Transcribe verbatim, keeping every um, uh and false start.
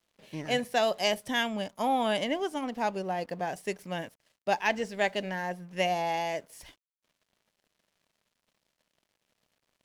Yeah. And so as time went on, and it was only probably like about six months, but I just recognized that